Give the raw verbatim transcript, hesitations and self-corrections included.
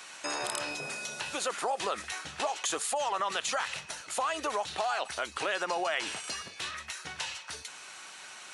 There's a problem. Rocks have fallen on the track. Find the rock pile and clear them away.